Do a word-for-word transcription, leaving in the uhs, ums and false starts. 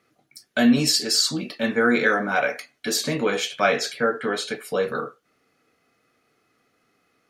Anise is sweet and very aromatic, distinguished by its characteristic flavor.